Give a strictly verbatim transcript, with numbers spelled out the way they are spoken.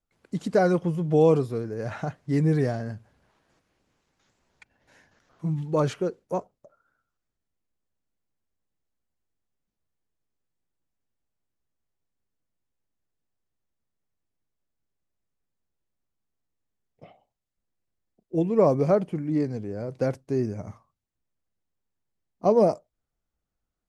İki tane kuzu boğarız öyle ya. Yenir yani. Başka A- olur abi, her türlü yenir ya. Dert değil ha. Ama